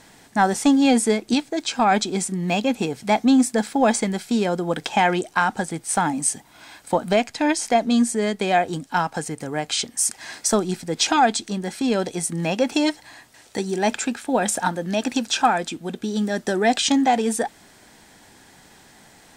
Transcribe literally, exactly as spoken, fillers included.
Now the thing is, if the charge is negative, that means the force in the field would carry opposite signs. For vectors, that means they are in opposite directions. So if the charge in the field is negative, the electric force on the negative charge would be in the direction that is